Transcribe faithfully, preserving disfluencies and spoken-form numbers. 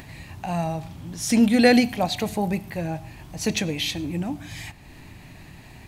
uh, singularly claustrophobic uh, situation, you know.